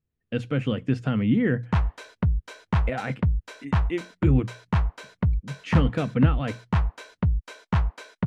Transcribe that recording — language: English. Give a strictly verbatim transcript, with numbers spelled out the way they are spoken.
especially like this time of year, yeah, I, it, it would chunk up, but not like